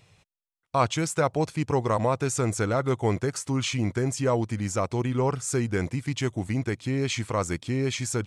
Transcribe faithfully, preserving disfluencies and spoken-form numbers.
Acestea pot fi programate să înțeleagă contextul și intenția utilizatorilor, să identifice cuvinte cheie și fraze cheie și să